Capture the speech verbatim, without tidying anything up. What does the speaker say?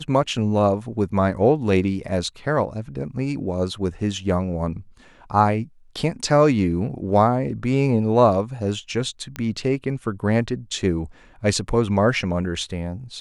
much in love with my old lady as Carol evidently was with his young one. I can't tell you why being in love has just to be taken for granted, too. I suppose Marsham understands.